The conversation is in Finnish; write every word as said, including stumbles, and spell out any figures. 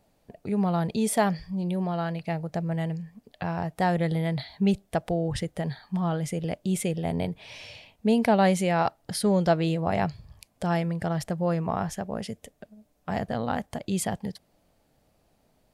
Jumala on isä, niin Jumala on ikään kuin tämmöinen ää, täydellinen mittapuu sitten maallisille isille, niin minkälaisia suuntaviivoja tai minkälaista voimaa sä voisit ajatella, että isät nyt